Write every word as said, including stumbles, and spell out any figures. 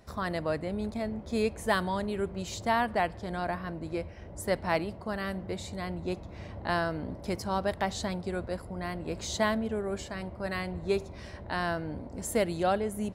خانواده میگن که یک زمانی رو بیشتر در کنار همدیگه سپری کنن، بشینن یک کتاب قشنگی رو بخونن، یک شمعی رو روشن کنن، یک سریال زیبا